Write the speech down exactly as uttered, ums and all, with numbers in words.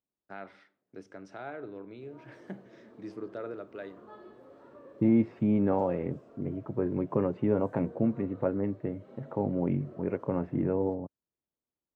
Descansar, dormir, disfrutar de la playa. Sí, sí, no, eh, México pues muy conocido, ¿no? Cancún principalmente, es como muy, muy reconocido